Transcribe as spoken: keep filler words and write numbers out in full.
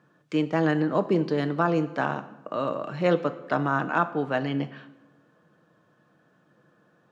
tällainen opintojen valintaa helpottamaan apuväline